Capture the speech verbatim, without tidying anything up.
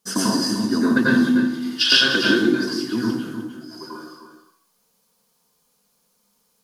sans en panier, chaque année,